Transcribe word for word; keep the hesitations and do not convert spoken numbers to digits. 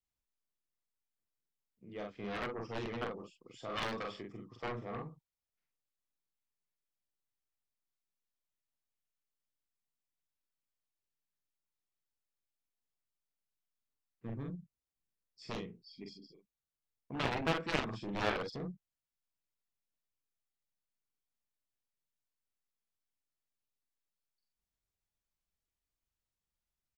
Y al final, pues oye, mira, pues se ha dado otra circunstancia, ¿no? Ujú. Sí, sí, sí, sí. Hombre, aún parecían posibilidades, ¿eh?